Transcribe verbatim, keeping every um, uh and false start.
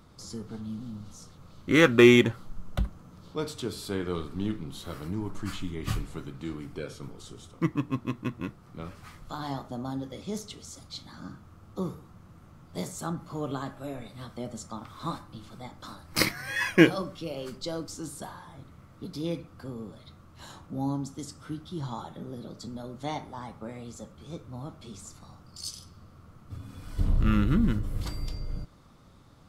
Super mutants. Yeah, indeed. Let's just say those mutants have a new appreciation for the Dewey Decimal System. No? Filed them under the history section, huh? Ooh. There's some poor librarian out there that's gonna haunt me for that pun. Okay, jokes aside, you did good. Warms this creaky heart a little to know that library's a bit more peaceful. Mm-hmm.